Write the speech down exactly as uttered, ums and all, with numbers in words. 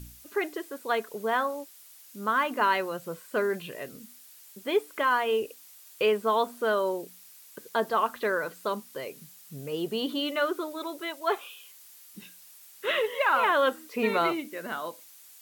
Prentiss is like, well, my guy was a surgeon. This guy is also a doctor of something. Maybe he knows a little bit what he... yeah, yeah, let's team maybe up. Maybe he can help.